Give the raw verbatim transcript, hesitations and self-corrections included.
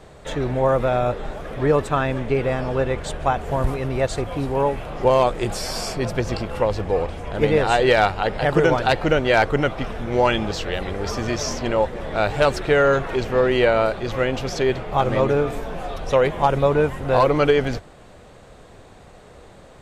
To more of a real-time data analytics platform in the S A P world? Well, it's it's basically across the board. I mean, it is. I, yeah, I, I couldn't, I couldn't, yeah, I could not pick one industry. I mean, we see this, you know, uh, healthcare is very uh, is very interested. Automotive. I mean, sorry. Automotive. The Automotive is.